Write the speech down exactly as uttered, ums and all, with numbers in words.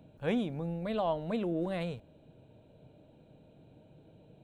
เฮ้ยมึงไม่ลองไม่รู้ไง